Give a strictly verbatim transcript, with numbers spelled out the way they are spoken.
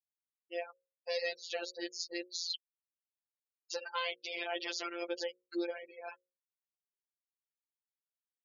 Yeah, and it's just it's it's it's an idea. I just don't know if it's a good idea.